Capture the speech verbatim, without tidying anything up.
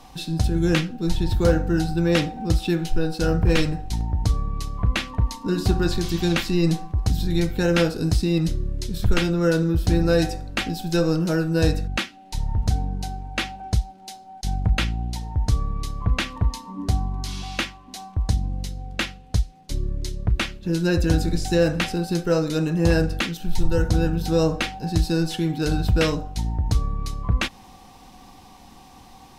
Listen so good, please choose quiet person's domain. Let's shape spend sound pain. There's the breast gets obscene. This was a game of cat and mouse unseen. This was caught underwear on the most faint light. This was devil in the heart of the night. Turn the night turn took a stand. Some same proud gun in hand. It was so dark within as well. I see silent screams out of the spell.